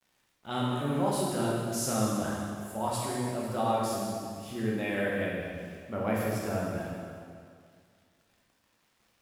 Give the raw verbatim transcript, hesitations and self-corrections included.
Um, and we've also done some fostering of dogs here and there, and my wife has done